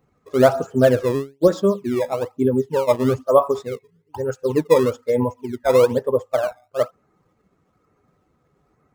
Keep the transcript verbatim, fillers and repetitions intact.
las costumbrarias del hueso, y hago aquí lo mismo, algunos trabajos de nuestro grupo en los que hemos publicado métodos para, para